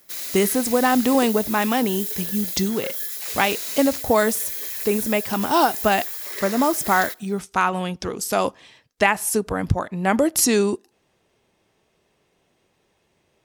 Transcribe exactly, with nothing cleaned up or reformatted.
this is what I'm doing with my money, then you do it, right? And of course, things may come up, but for the most part, you're following through. So that's super important. Number two,